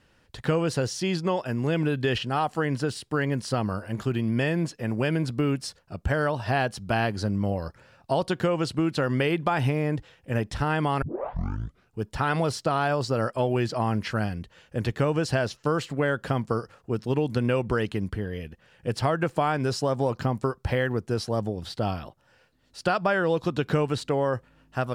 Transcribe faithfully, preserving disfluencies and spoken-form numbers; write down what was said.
Tecovas has seasonal and limited edition offerings this spring and summer, including men's and women's boots, apparel, hats, bags, and more. All Tecovas boots are made by hand in a time-honored with timeless styles that are always on trend. And Tecovas has first wear comfort with little to no break-in period. It's hard to find this level of comfort paired with this level of style. Stop by your local Tecovas store, have a